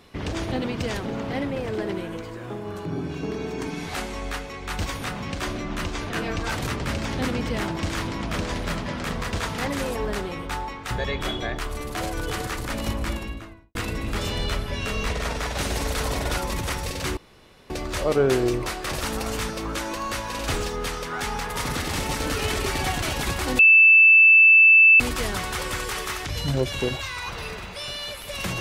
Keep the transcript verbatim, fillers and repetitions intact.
Enemy down. Enemy eliminated. Enemy down. Enemy eliminated. Very good. अरे नमस्ते